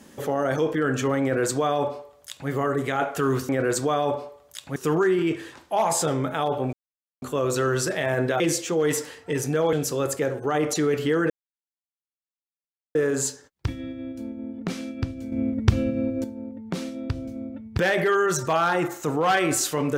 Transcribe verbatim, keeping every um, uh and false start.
So far, I hope you're enjoying it as well. We've already got through it as well with three awesome album closers, and uh, his choice is No. So let's get right to it. Here it is. Beggars by Thrice from the